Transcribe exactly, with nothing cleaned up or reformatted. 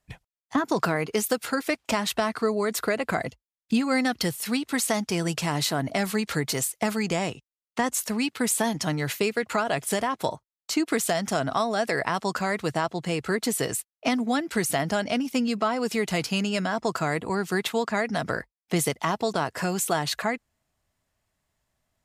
Apple Card is the perfect cashback rewards credit card. You earn up to three percent daily cash on every purchase every day. That's three percent on your favorite products at Apple, two percent on all other Apple Card with Apple Pay purchases, and one percent on anything you buy with your titanium Apple Card or virtual card number. Visit apple.co slash card.